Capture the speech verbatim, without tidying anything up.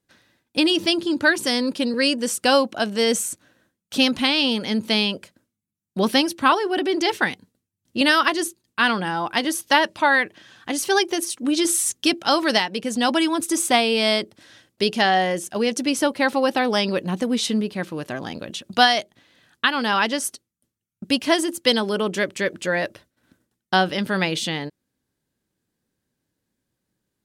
Any thinking person can read the scope of this campaign and think, well, things probably would have been different. You know, I just, I don't know. I just, that part, I just feel like that's, we just skip over that because nobody wants to say it because we have to be so careful with our language. Not that we shouldn't be careful with our language, but I don't know. I just, because it's been a little drip, drip, drip of information,